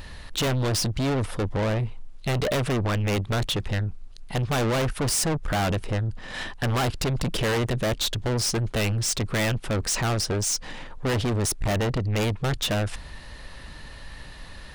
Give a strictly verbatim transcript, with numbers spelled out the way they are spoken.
Jem was a beautiful boy, and everyone made much of him, and my wife was so proud of him, and liked him to carry the vegetables and things to grand folks' houses, where he was petted and made much of.